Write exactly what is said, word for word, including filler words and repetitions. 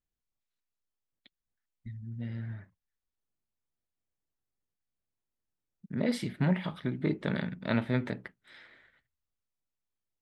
ال- ماشي، في ملحق للبيت، تمام، أنا فهمتك.